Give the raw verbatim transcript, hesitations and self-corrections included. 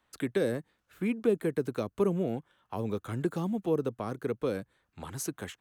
கிட்ட ஃபீட்பேக் கேட்டதுக்கு அப்புறமும் அவங்க கண்டுக்காம போறத பார்க்கறப்ப மனசு கஷ்டமா இருக்கு.